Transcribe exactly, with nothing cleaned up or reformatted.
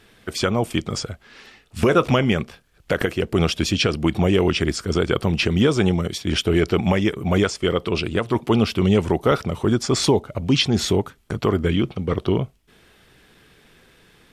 профессионал фитнеса. В этот момент, так как я понял, что сейчас будет моя очередь сказать о том, чем я занимаюсь, и что это моя, моя сфера тоже, я вдруг понял, что у меня в руках находится сок, обычный сок, который дают на борту